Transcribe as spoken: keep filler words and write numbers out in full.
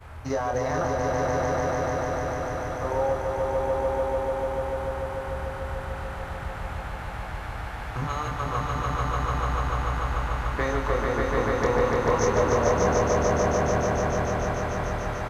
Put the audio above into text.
जा रहे हैं तो बिल्कुल बिल्कुल